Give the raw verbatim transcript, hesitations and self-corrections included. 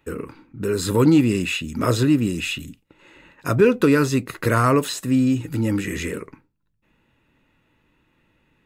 Byl zvonivější, mazlivější a byl to jazyk království, v němž žil.